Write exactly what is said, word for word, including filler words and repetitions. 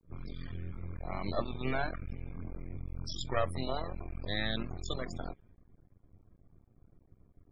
Um, other than that, subscribe for more, and until next time.